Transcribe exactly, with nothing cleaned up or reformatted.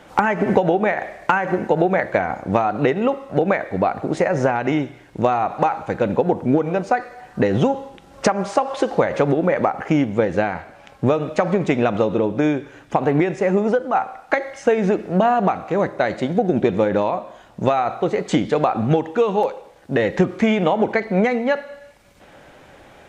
Ai cũng có bố mẹ, ai cũng có bố mẹ cả, và đến lúc bố mẹ của bạn cũng sẽ già đi và bạn phải cần có một nguồn ngân sách để giúp chăm sóc sức khỏe cho bố mẹ bạn khi về già. Vâng, trong chương trình Làm Giàu Từ Đầu Tư, Phạm Thành Biên sẽ hướng dẫn bạn cách xây dựng ba bản kế hoạch tài chính vô cùng tuyệt vời đó, và tôi sẽ chỉ cho bạn một cơ hội để thực thi nó một cách nhanh nhất.